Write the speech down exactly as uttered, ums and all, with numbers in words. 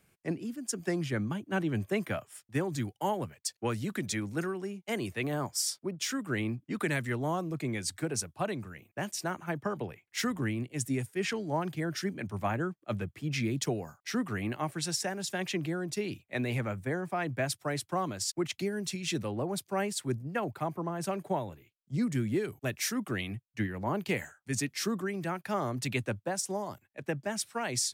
and even some things you might not even think of. They'll do all of it, while you can do literally anything else. With TruGreen, you can have your lawn looking as good as a putting green. That's not hyperbole. TruGreen is the official lawn care treatment provider of the P G A Tour. TruGreen offers a satisfaction guarantee, and they have a verified best price promise, which guarantees you the lowest price with no compromise on quality. You do you. Let TruGreen do your lawn care. Visit True Green dot com to get the best lawn at the best price